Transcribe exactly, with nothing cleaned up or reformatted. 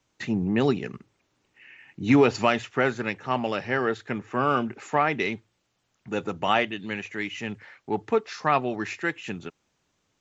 million. U S Vice President Kamala Harris confirmed Friday that the Biden administration will put travel restrictions